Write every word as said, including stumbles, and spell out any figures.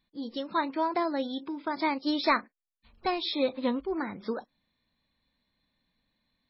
已经换装到了一部分战机上，但是仍不满足。